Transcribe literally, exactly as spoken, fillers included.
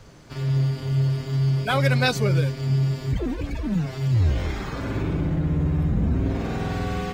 Now we're gonna mess with it.